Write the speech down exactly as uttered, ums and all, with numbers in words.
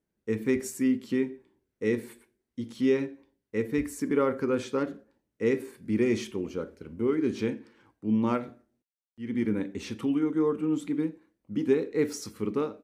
f eksi iki, f ikiye, f eksi bir arkadaşlar f bire eşit olacaktır. Böylece bunlar birbirine eşit oluyor gördüğünüz gibi. Bir de f sıfır da